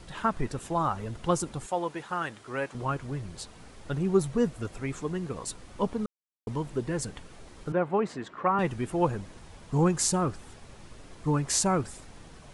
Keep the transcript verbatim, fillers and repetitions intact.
happy to fly and pleasant to follow behind great white wings, and he was with the three flamingos, up in the above the desert, and their voices cried before him, "Going south, going south."